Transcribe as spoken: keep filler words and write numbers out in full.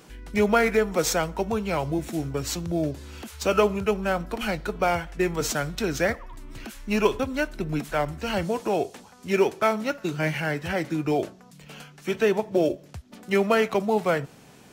Nhiều mây, đêm và sáng có mưa nhỏ, mưa phùn và sương mù. Gió đông đến đông nam cấp hai, cấp ba, đêm và sáng trời rét. Nhiệt độ thấp nhất từ mười tám tới hai mươi mốt độ, nhiệt độ cao nhất từ hai mươi hai tới hai mươi tư độ. Phía Tây Bắc Bộ, nhiều mây có mưa vài